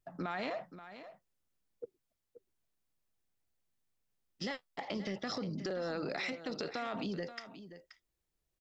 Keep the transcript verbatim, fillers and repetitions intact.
معايا معايا لا، انت هتاخد حته وتقطعها بايدك.